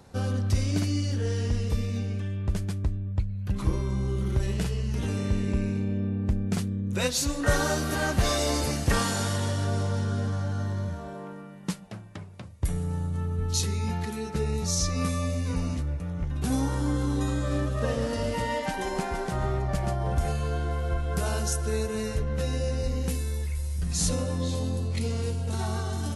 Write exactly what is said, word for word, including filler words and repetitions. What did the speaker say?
Partirei, correrei verso un'altra verità. Ci credessi un tempo, basterebbe solo che